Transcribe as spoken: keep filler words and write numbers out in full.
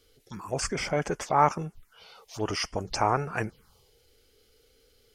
Ausgeschaltet waren, wurde spontan ein